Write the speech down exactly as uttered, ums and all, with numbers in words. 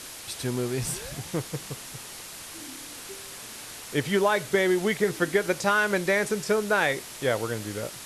There's two movies. If you like, baby, we can forget the time and dance until night. Yeah, we're gonna do that.